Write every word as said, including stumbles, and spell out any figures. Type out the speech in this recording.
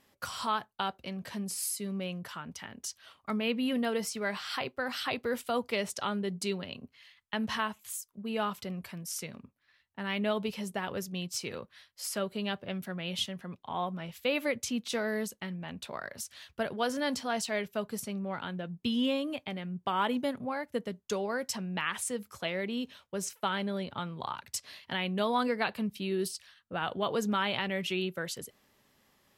caught up in consuming content. Or maybe you notice you are hyper, hyper focused on the doing. Empaths, we often consume. And I know because that was me too, soaking up information from all my favorite teachers and mentors. But it wasn't until I started focusing more on the being and embodiment work that the door to massive clarity was finally unlocked. And I no longer got confused about what was my energy versus